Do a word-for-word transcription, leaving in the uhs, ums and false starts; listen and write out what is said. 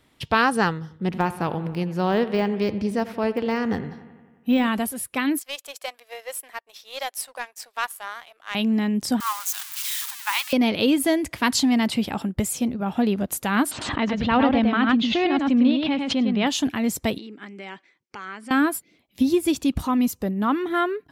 sparsam mit Wasser umgehen soll, werden wir in dieser Folge lernen. Ja, das ist ganz wichtig, denn wie wir wissen, hat nicht jeder Zugang zu Wasser im eigenen Zuhause. Und weil wir in L A sind, quatschen wir natürlich auch ein bisschen über Hollywood-Stars. Also, also plaudert der Martin, Martin schön aus dem Nähkästchen, wer schon alles bei ihm an der Bar saß, wie sich die Promis benommen haben